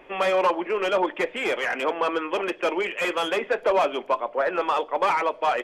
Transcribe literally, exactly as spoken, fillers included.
هم يروجون له الكثير، يعني هم من ضمن الترويج أيضا ليس التوازن فقط وإنما القضاء على الطائفة.